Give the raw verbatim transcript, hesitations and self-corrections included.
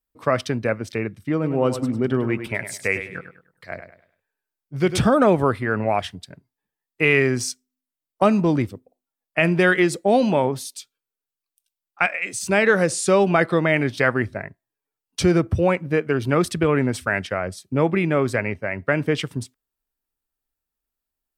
crushed and devastated. The feeling was we literally can't stay here. Okay. The turnover here in Washington is unbelievable. And there is almost, I, Snyder has so micromanaged everything to the point that there's no stability in this franchise. Nobody knows anything. Ben Fisher from